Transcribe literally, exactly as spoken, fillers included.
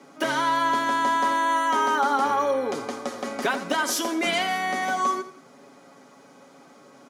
Когда шумел